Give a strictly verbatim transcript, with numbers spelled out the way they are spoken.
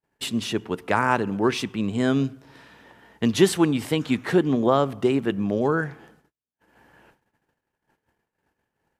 relationship with God and worshiping Him. And just when you think you couldn't love David more,